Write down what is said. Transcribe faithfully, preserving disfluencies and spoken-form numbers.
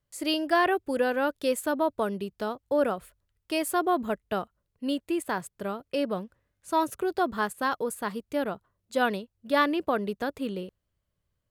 ଶ୍ରୀଙ୍ଗାରପୁରର କେଶବ ପଣ୍ଡିତ ଓରଫ କେଶବ ଭଟ୍ଟ ନୀତିଶାସ୍ତ୍ର ଏବଂ ସଂସ୍କୃତ ଭାଷା ଓ ସାହିତ୍ୟର ଜଣେ ଜ୍ଞାନୀ ପଣ୍ଡିତ ଥିଲେ ।